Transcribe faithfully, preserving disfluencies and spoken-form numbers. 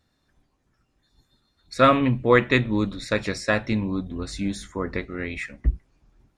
Some imported wood such as satin wood was used for decoration.